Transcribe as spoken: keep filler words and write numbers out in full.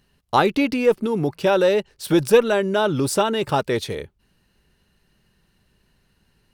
આઇટીટીએફનું મુખ્યાલય સ્વિટ્ઝર્લેન્ડના લુસાને ખાતે છે.